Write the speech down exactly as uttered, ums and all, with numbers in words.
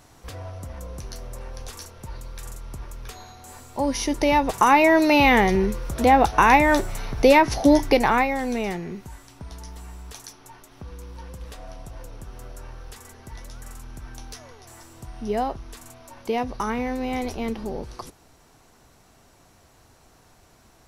Oh shoot, they have Iron Man. They have Iron They have Hulk and Iron Man. Yup. They have Iron Man and Hulk.